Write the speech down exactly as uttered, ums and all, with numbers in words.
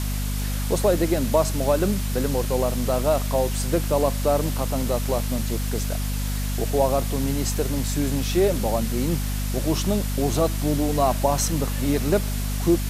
Осылай деген бас мұғалім білім орталарындағы қауіпсіздік талаптарын қатаңдатылатынын жеткізді. Оқу ағарту министрінің сөзінше, бұған дейін оқушының озат болуына басымдық беріліп, көп